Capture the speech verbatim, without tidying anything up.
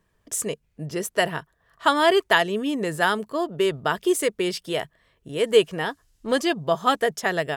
اس نے جس طرح ہمارے تعلیمی نظام کو بے باکی سے پیش کیا یہ دیکھنا مجھے بہت اچھا لگا۔